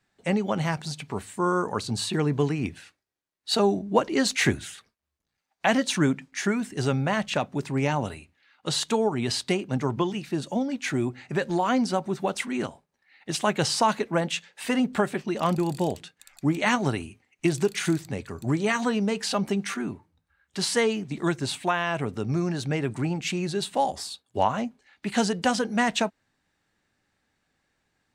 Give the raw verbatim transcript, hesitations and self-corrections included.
anyone happens to prefer or sincerely believe. So what is truth? At its root, truth is a match-up with reality. A story, a statement, or belief is only true if it lines up with what's real. It's like a socket wrench fitting perfectly onto a bolt. Reality is the truth maker. Reality makes something true. To say the earth is flat or the moon is made of green cheese is false. Why? Because it doesn't match up